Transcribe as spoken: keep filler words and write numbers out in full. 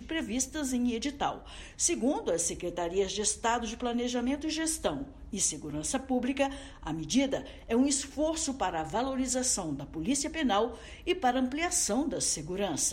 previstas em edital. Segundo as Secretarias de Estado de Planejamento e Gestão e Segurança Pública, a medida é um esforço para a valorização da Polícia Penal e para a ampliação da segurança.